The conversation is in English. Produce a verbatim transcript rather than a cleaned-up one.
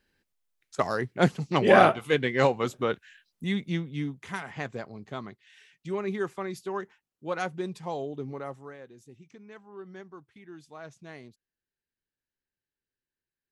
Sorry, I don't know why yeah. I'm defending Elvis, but you you you kind of have that one coming. Do you want to hear a funny story? What I've been told and what I've read is that he could never remember Peter's last name.